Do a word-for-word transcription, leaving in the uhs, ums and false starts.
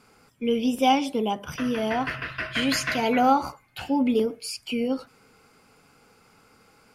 Le visage de la prieure, jusqu'alors trouble et obscur